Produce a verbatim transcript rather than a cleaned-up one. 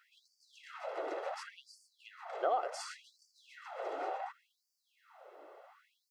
Nuts.